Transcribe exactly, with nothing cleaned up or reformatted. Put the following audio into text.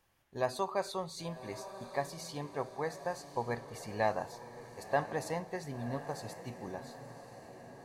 Las hojas son simples y casi siempre opuestas o verticiladas, están presentes diminutas estípulas.